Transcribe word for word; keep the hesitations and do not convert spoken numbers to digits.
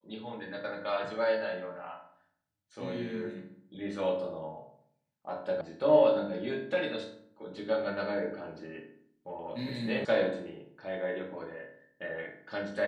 日本でなかなか味わえないようなそういうリゾートのあった感じと、なんかゆったりと時間が流れる感じをですね、近いうちに海外旅行で、えー、感じたい